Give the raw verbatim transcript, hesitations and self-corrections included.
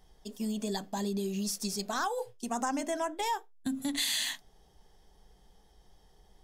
Sécurité la parler de justice, c'est pas où qui pas ta mettre notre dehors.